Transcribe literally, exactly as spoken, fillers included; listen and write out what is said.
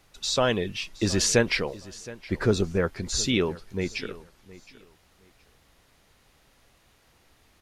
signage is essential because of their concealed nature.